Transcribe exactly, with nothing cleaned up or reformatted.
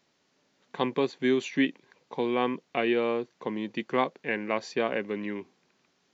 Compassvale Street Kolam Ayer Community Club and Lasia Avenue